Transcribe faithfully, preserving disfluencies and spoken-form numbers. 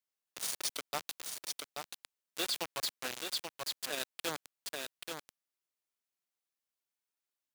This one must win. This one must win.